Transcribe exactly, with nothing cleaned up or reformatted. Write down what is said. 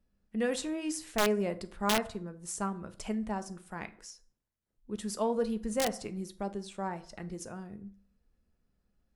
A notary's failure deprived him of the sum of ten thousand francs, which was all that he possessed in his brother's right and his own.